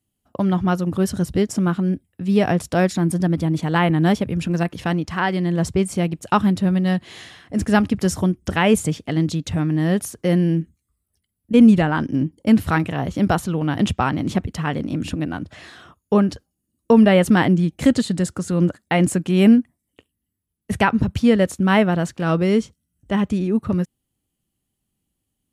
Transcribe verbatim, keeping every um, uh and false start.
Um nochmal so ein größeres Bild zu machen, wir als Deutschland sind damit ja nicht alleine. Ne? Ich habe eben schon gesagt, ich war in Italien, in La Spezia gibt es auch ein Terminal. Insgesamt gibt es rund dreißig L N G-Terminals in den Niederlanden, in Frankreich, in Barcelona, in Spanien. Ich habe Italien eben schon genannt. Und um da jetzt mal in die kritische Diskussion einzugehen, es gab ein Papier, letzten Mai war das, glaube ich, da hat die E U-Kommission